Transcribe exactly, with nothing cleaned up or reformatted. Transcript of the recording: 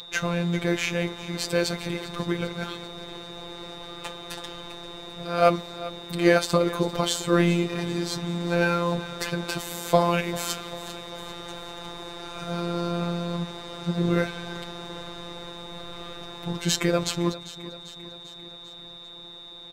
try and negotiate these stairs. Okay, you can probably look now. Um, yeah, started at quarter past three. It is now ten to five. Um, we're, we'll just get up towards.